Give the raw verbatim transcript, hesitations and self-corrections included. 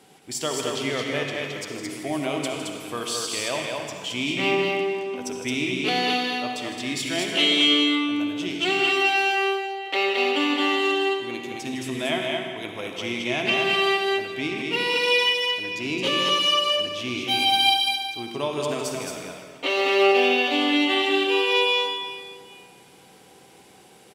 We start with a G arpeggio. It's going to be four notes with the first scale. It's a G, that's a B, up to your D string, and then a G. We're going to continue from there. We're going to play a G again, and a B, and a D, and a G. So we put all those notes together.